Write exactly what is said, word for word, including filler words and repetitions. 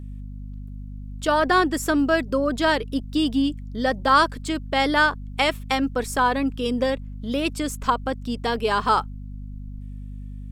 चौदां दिसंबर दो ज्हार इक्की गी लद्दाख च पैह्‌ला ऐफ्फ. ऐम्म. प्रसारण केंदर लेह च स्थापत कीता गेआ हा।